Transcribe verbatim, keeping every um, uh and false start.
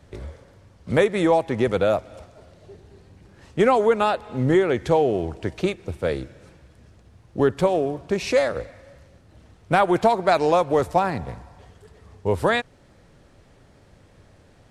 maybe you ought to give it up. You know, we're not merely told to keep the faith. We're told to share it. Now, we talk about a love worth finding. Well, friend,